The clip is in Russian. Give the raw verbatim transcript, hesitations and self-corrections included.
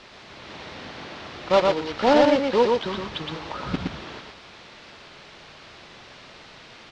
Каблуками тук-тук-тук.